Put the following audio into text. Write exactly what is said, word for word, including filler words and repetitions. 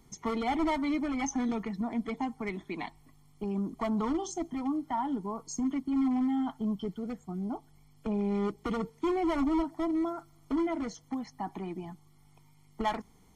spoilear una película ya sabes lo que es, ¿no? Empezar por el final. Eh, cuando uno se pregunta algo, siempre tiene una inquietud de fondo, eh, pero tiene de alguna forma una respuesta previa. La